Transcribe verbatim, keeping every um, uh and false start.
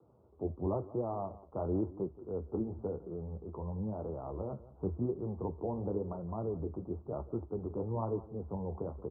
populația care este prinsă în economia reală să fie într-o pondere mai mare decât este astăzi, pentru că nu are cine să înlocuiască.